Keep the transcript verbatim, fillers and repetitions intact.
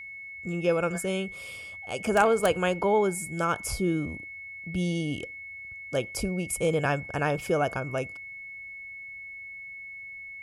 You get what I'm saying? Because I was like, my goal is not to be like two weeks in and I and I feel like I'm like